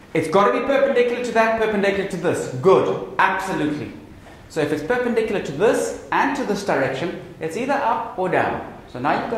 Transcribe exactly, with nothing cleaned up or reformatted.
It's got to be perpendicular to that, perpendicular to this. Good. Absolutely. So if it's perpendicular to this and to this direction, it's either up or down. So now you've got